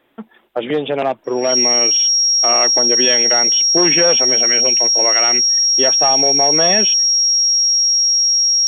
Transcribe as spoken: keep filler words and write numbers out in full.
es havien generat problemes eh, quan hi havia grans pluges, a més a més doncs, el clavegueram ja estava molt malmès,